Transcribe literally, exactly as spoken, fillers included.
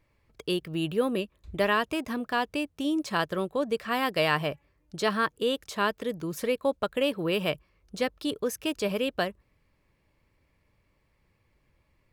एक वीडियो में डराते धमकाते तीन छात्रों को दिखाया गया है, जहां एक छात्र दूसरे को पकड़े हुए है, जबकि उसके चेहरे पर